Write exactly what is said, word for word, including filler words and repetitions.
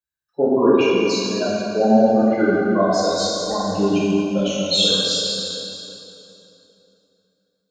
Corporations may have a formal procurement process before engaging professional services.